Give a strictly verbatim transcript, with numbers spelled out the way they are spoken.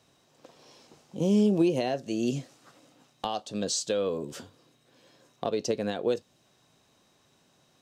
And we have the Optimus stove. I'll be taking that with